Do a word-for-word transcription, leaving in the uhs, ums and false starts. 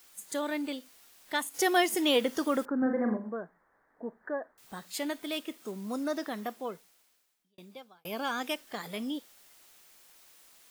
റെസ്റ്റോറന്റിൽ കസ്റ്റമേഴ്സിനെ എടുത്തു കൊടുക്കുന്നതിന് മുമ്പ് കുക്ക് ഭക്ഷണത്തിലേക്ക് തുമ്മുന്നത് കണ്ടപ്പോൾ എന്റെ വയറാകെ കലങ്ങി.